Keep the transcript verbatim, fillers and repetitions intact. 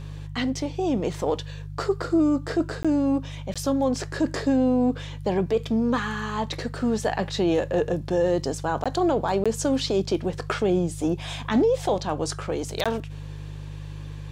And to him, he thought, cuckoo, cuckoo. If someone's cuckoo, they're a bit mad. Cuckoos are actually a, a bird as well. But I don't know why we associate it with crazy. And he thought I was crazy. I,